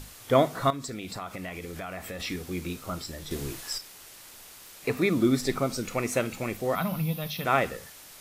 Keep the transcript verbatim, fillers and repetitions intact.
Don't come to me talking negative about F S U if we beat Clemson in two weeks. If we lose to Clemson twenty-seven twenty-four, I don't want to hear that shit either.